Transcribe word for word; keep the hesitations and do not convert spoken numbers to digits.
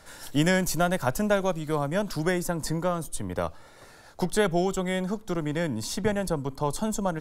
이는 지난해 같은 달과 비교하면 두 배 이상 증가한 수치입니다. 국제보호종인 흑두루미는 십여 년 전부터 천수만을